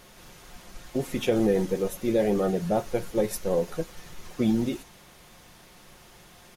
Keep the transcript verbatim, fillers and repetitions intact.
Ufficialmente lo stile rimane Butterfly Stroke, quindi